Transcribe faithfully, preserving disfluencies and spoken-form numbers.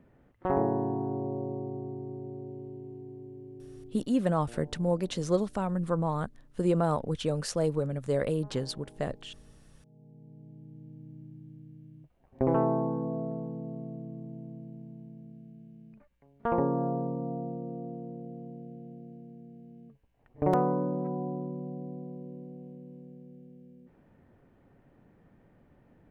He even offered to mortgage his little farm in Vermont for the amount which young slave women of their ages would fetch.